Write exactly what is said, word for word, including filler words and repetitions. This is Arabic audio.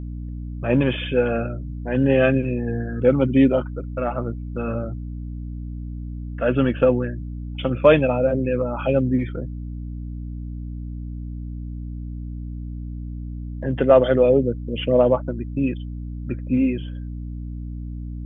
مع اني مش مع اني يعني ريال مدريد اكتر صراحه، بس كنت عايزهم يكسبوا يعني عشان الفاينل على الاقل يبقى حاجه نضيفه يعني. انت لعبه حلوه قوي، بس برشلونه لعبه احسن بكتير بكتير.